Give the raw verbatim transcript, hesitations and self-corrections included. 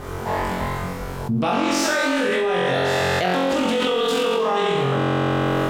বনী ইসরাঈলের রিওয়ায়াত এতক্ষণ যেগুলো বলছিল কোরআনের ঘটনা,